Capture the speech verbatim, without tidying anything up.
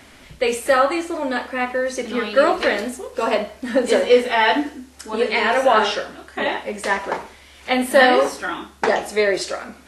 They sell these little nutcrackers. If your girlfriends, go ahead. is, is add what you add a washer. Okay. Yeah, exactly. And so that is strong. Yeah, it's very strong.